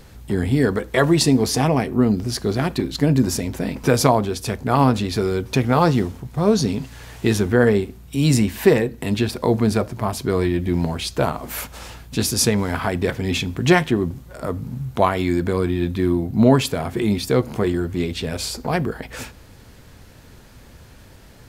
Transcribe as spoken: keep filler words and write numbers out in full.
you're here, but every single satellite room that this goes out to is going to do the same thing. That's all just technology. So the technology we're proposing is a very easy fit and just opens up the possibility to do more stuff. Just the same way a high-definition projector would uh, buy you the ability to do more stuff, and you still play your V H S library.